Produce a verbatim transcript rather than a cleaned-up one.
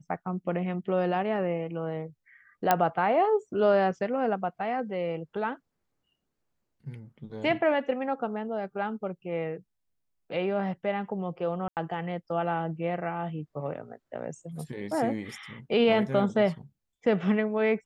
sacan, por ejemplo, del área de lo de las batallas, lo de hacer lo de las batallas del clan. Mm, claro. Siempre me termino cambiando de clan porque ellos esperan como que uno las gane todas las guerras y pues obviamente a veces no se Sí, sí, he puede. visto. Y Ahí tienes entonces razón. se ponen muy